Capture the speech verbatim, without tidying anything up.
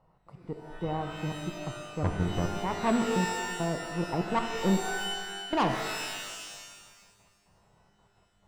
Der, der, der, der, der kann und äh, wird einklappt und genau.